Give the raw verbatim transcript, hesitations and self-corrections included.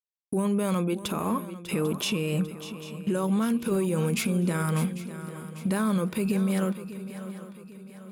Kun bene bito pe ocer. Lok man pe oyomo cwiny dano. Dano pe gimito